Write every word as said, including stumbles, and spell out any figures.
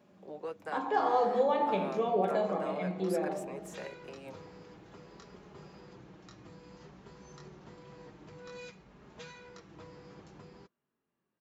After ugodna all, no one can draw um, water from an pravda empty well. uskrsnice i